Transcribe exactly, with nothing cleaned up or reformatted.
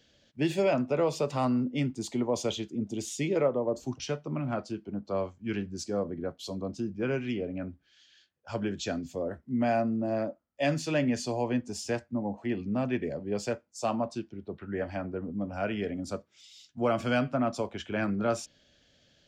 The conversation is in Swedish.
Vi förväntade oss att han inte skulle vara särskilt intresserad av att fortsätta med den här typen av juridiska övergrepp som den tidigare regeringen har blivit känd för. Men eh, än så länge så har vi inte sett någon skillnad i det. Vi har sett samma typer av problem händer med den här regeringen, så att våran förväntan att saker skulle ändras